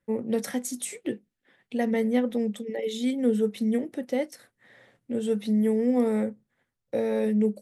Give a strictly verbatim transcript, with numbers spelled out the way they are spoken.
notre attitude, la manière dont on agit, nos opinions peut-être, nos opinions, heu heu, nos